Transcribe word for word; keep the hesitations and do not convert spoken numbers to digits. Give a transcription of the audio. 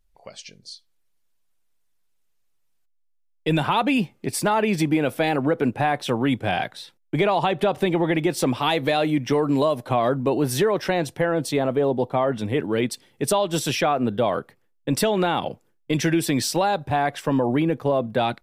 questions. In the hobby, it's not easy being a fan of ripping packs or repacks. We get all hyped up thinking we're going to get some high-value Jordan Love card, but with zero transparency on available cards and hit rates, it's all just a shot in the dark. Until now, introducing slab packs from arena club dot